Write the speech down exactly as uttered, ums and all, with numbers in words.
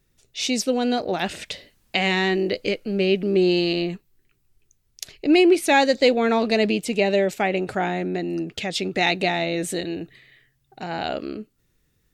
she's the one that left, and it made me it made me sad that they weren't all going to be together fighting crime and catching bad guys and um